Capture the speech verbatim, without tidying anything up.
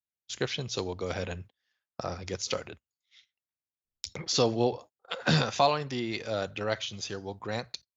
description. So we'll go ahead and uh, get started. So we'll, following the uh, directions here, we'll grant